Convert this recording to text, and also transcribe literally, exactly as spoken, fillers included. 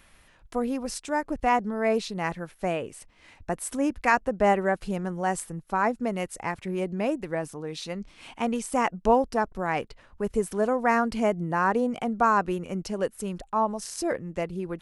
for he was struck with admiration at her face. But sleep got the better of him in less than five minutes after he had made the resolution, and he sat bolt upright, with his little round head nodding and bobbing until it seemed almost certain that he would